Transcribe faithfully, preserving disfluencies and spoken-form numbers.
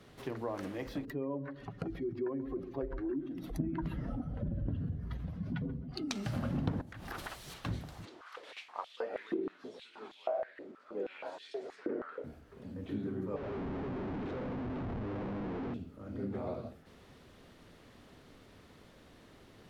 Tiburon, New Mexico. If you'll join for the Pledge of Allegiance, please. And to the Republic under God,